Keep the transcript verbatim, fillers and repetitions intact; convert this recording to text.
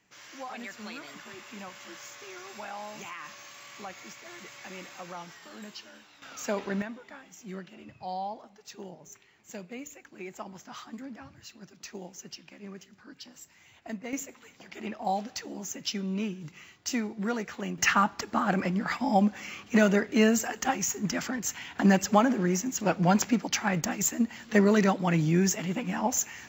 well, when you're cleaning. Really great, you know, for stairwells. Yeah. Like we said, I mean, around furniture. So remember, guys, you are getting all of the tools. So basically, it's almost one hundred dollars worth of tools that you're getting with your purchase. And basically, you're getting all the tools that you need to really clean top to bottom in your home. You know, there is a Dyson difference. And that's one of the reasons that once people try Dyson, they really don't want to use anything else.